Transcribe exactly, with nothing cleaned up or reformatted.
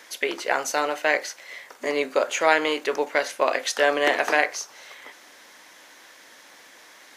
speech and sound effects. Then you've got Try Me, double press for exterminate effects.